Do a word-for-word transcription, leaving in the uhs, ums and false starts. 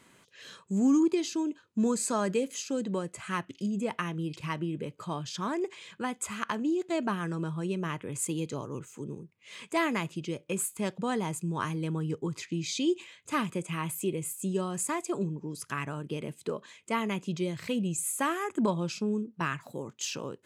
ورودشون مصادف شد با تبعید امیرکبیر به کاشان و تعویق برنامه‌های مدرسه دارالفنون. در نتیجه استقبال از معلمای اتریشی تحت تأثیر سیاست اون روز قرار گرفت و در نتیجه خیلی سرد باهاشون برخورد شد.